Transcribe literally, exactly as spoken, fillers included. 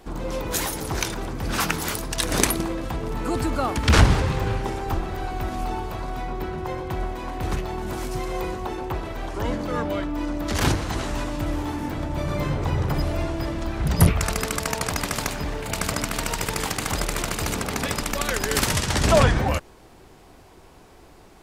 Good to go. Throw thermite.